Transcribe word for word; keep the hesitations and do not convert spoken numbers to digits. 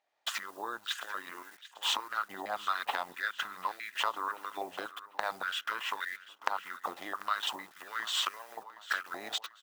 Few words for you, so that you and I can get to know each other a little bit, and especially, that you could hear my sweet voice, so, at least,